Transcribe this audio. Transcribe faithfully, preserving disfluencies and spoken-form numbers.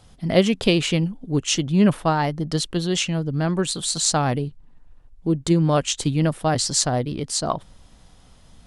An education which should unify the disposition of the members of society would do much to unify society itself.